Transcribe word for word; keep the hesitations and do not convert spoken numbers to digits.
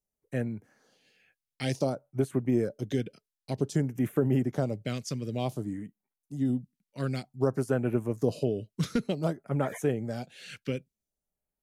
And I thought this would be a, a good opportunity for me to kind of bounce some of them off of you. You are not representative of the whole. I'm not, I'm not saying that, but